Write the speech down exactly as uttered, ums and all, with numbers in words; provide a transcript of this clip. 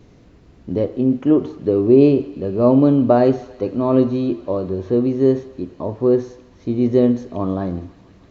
that includes the way the government buys technology or the services it offers citizens online